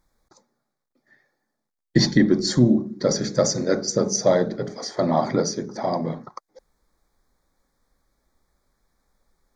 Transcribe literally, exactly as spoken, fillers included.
Ich gebe zu, dass ich das in letzter Zeit etwas vernachlässigt habe.